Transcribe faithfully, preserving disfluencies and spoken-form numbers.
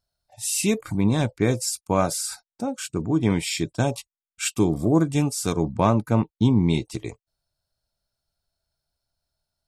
Сеп меня опять спас, так что будем считать, что в орден с Арубанком и метили.